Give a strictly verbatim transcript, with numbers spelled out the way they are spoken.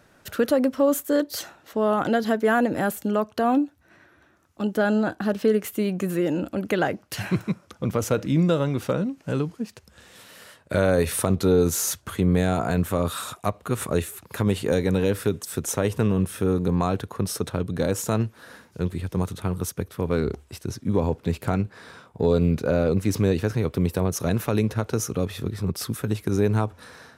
auf Twitter gepostet, vor anderthalb Jahren im ersten Lockdown. Und dann hat Felix die gesehen und geliked. Und was hat Ihnen daran gefallen, Herr Lobrecht? Äh, ich fand es primär einfach abgefahren. Ich kann mich äh, generell für, für Zeichnen und für gemalte Kunst total begeistern. Irgendwie, ich habe da mal totalen Respekt vor, weil ich das überhaupt nicht kann. Und äh, irgendwie ist mir, ich weiß gar nicht, ob du mich damals rein verlinkt hattest oder ob ich wirklich nur zufällig gesehen habe.